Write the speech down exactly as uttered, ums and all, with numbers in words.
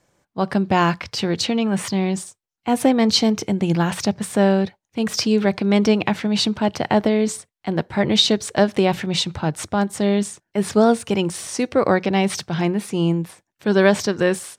Welcome back to returning listeners. As I mentioned in the last episode, thanks to you recommending Affirmation Pod to others and the partnerships of the Affirmation Pod sponsors, as well as getting super organized behind the scenes, for the rest of this